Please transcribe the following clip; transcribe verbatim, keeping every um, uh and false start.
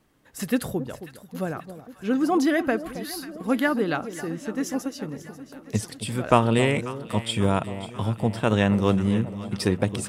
C'était trop bien. Voilà. Je ne vous en dirai pas plus. Regardez-la, c'est- c'était sensationnel. Est-ce que tu veux parler quand tu as rencontré Adrian Grenier et que tu savais pas qui